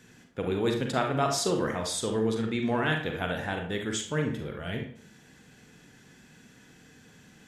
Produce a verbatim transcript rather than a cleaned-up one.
But we've always been talking about silver, how silver was going to be more active, how it had a bigger spring to it, right?